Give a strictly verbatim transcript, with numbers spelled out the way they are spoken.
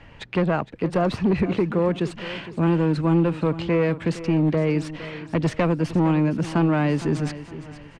get up. It's absolutely gorgeous. One of those wonderful, clear, pristine days. I discovered this morning that the sunrise is as